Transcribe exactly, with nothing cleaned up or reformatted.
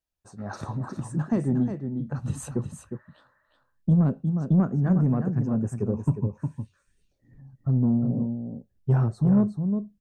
ですね、あのイスラエルにいたんですよ。今、今、今、なんで今って感じなんですけど、あの、いや、その、その